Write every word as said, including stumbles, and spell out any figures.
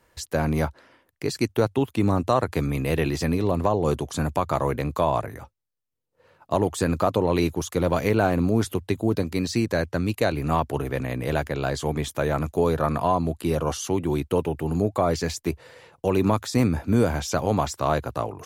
äästään ja keskittyä tutkimaan tarkemmin edellisen illan valloituksen pakaroiden kaaria. Aluksen katolla liikuskeleva eläin muistutti kuitenkin siitä, että mikäli naapuriveneen eläkeläisomistajan koiran aamukierros sujui totutun mukaisesti, oli Maxim myöhässä omasta aikataulusta.